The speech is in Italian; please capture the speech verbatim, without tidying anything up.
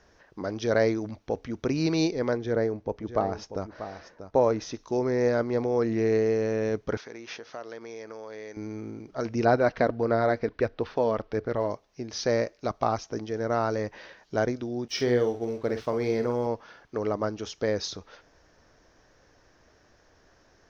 Mangerei un po' più primi e mangerei un po' più pasta. Poi, siccome a mia moglie preferisce farle meno, e mm, al di là della carbonara che è il piatto forte, però in sé la pasta in generale la riduce o comunque ne fa meno, non la mangio spesso.